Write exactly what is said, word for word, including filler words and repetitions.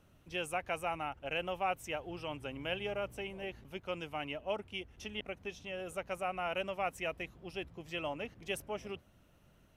gdzie zakazana renowacja urządzeń melioracyjnych, wykonywanie orki, czyli praktycznie zakazana renowacja tych użytków zielonych, gdzie spośród